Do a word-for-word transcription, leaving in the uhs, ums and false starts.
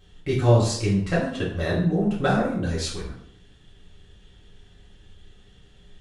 Because intelligent men won't marry nice women.